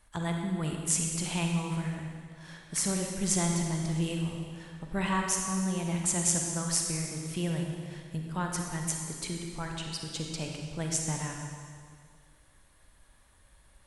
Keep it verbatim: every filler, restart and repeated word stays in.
A leaden weight seemed to hang over her, a sort of presentiment of evil, or perhaps only an excess of low-spirited feeling in consequence of the two departures which had taken place that hour.